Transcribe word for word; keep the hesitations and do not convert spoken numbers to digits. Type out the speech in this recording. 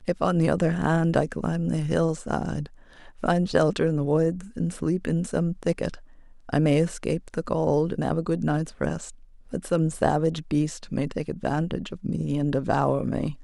If, on the other hand, I climb the hillside, find shelter in the woods, and sleep in some thicket, I may escape the cold and have a good night's rest, but some savage beast may take advantage of me and devour me.